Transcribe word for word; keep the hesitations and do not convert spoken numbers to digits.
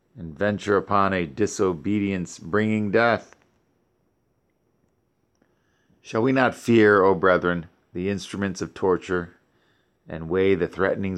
and venture upon a disobedience bringing death. Shall we not fear, O brethren, the instruments of torture, and weigh the threatenings